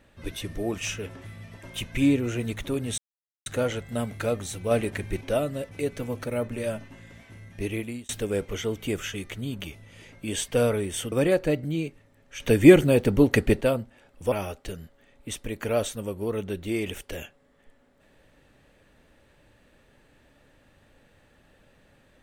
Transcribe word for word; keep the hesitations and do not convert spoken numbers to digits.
быть и больше. Теперь уже никто не скажет нам, как звали капитана этого корабля. Перелистывая пожелтевшие книги и старые суды, говорят одни, что верно это был капитан Вратен из прекрасного города Дельфта.